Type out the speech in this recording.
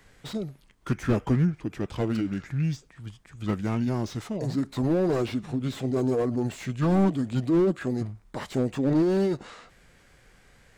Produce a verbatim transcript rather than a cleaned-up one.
que tu as connu, toi tu as travaillé avec lui, tu, tu, vous aviez un lien assez fort. Exactement, bah, j'ai produit son dernier album studio de Guido, puis on est parti en tournée.